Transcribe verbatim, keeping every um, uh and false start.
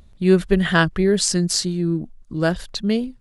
You have been happier since you left me?